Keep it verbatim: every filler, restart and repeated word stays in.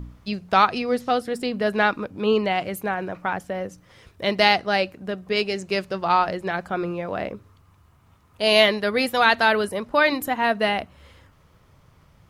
you thought you were supposed to receive does not mean that it's not in the process. And that, like, the biggest gift of all is not coming your way. And the reason why I thought it was important to have that